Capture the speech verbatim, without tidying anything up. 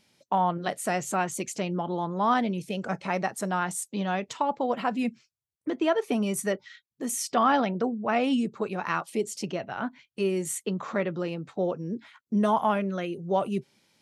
on, let's say, a size sixteen model online, and you think, okay, that's a nice, you know, top or what have you. But the other thing is that the styling, the way you put your outfits together is incredibly important. Not only what you